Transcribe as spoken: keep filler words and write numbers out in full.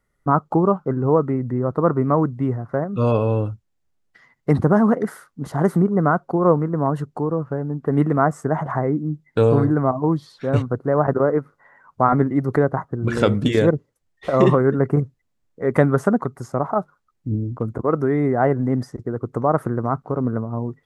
مع الكوره اللي هو بي بيعتبر بيموت بيها، فاهم؟ اه اه. انت بقى واقف مش عارف مين اللي معاه الكوره ومين اللي معهوش الكوره، فاهم؟ انت مين اللي معاه السلاح الحقيقي ومين اه اللي معهوش، فاهم؟ فتلاقي واحد واقف وعامل ايده كده تحت مخبيها. التيشيرت. اه هو يقول لك ايه كان. بس انا كنت الصراحه مم. كنت برضو ايه عيل نمسي كده، كنت بعرف اللي معاه الكوره من اللي معهوش.